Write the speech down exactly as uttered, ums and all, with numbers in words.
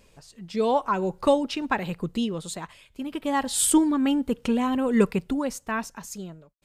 Yo hago coaching para ejecutivos, o sea, tiene que quedar sumamente claro lo que tú estás haciendo.